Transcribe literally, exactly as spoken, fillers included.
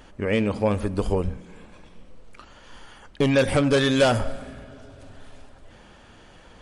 يعين الإخوان في الدخول. إن الحمد لله